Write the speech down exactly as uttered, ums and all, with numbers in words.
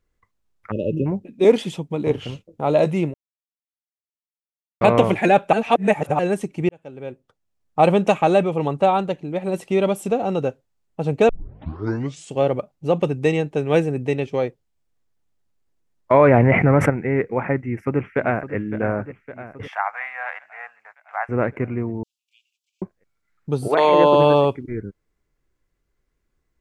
على قديمه. القرش ثم القرش ممكن. على قديمه. حتى في اه. الحلاقه بتاع الحب بيحت على الناس الكبيره، خلي بالك. عارف انت الحلاق بيبقى في المنطقه عندك اللي بيحلق الناس الكبيره، بس ده انا ده. عشان كده الناس الصغيره بقى ظبط الدنيا، انت نوازن الدنيا شويه. اه يعني احنا مثلا ايه، واحد يصاد الفئة ال- الشعبية اللي هي اللي بتبقى عايزة بقى كيرلي و- وواحد ياخد الناس بالظبط. الكبيرة.